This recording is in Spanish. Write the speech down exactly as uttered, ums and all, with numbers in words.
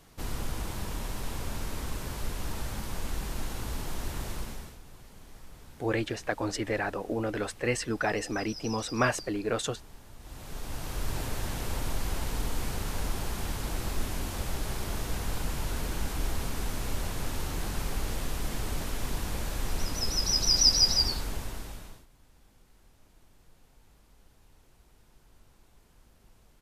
Por ello está considerado uno de los tres lugares marítimos más peligrosos